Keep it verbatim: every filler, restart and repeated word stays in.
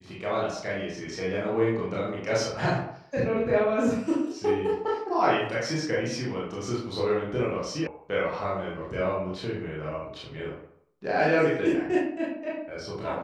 Identificaba las calles y decía: "Ya no voy a encontrar mi casa". Te norteabas. Sí. No, y el taxi es carísimo, entonces, pues, obviamente no lo hacía, pero, ajá, me norteaba mucho y me daba mucho miedo. Ya ya ahorita ya, es otra